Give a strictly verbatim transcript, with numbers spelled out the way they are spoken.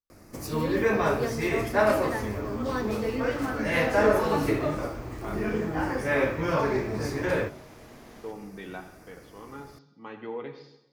일백만 원씩 따라서 네, 따라서 네, donde las personas mayores